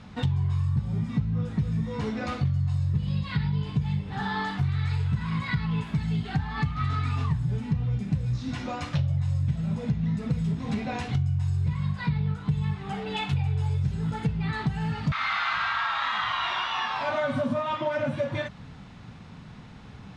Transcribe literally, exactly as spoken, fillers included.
Esas son las mujeres que tienen